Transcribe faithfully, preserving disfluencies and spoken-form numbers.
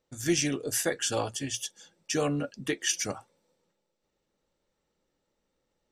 Visual effects artist John Dykstra.